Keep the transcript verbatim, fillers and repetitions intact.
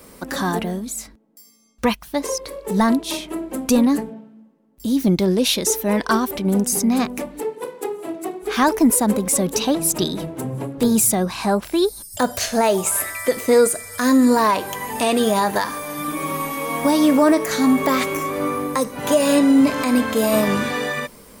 avocados. Breakfast, lunch, dinner. Even delicious for an afternoon snack. How can something so tasty be so healthy? A place that feels unlike any other. Where you want to come back again and again.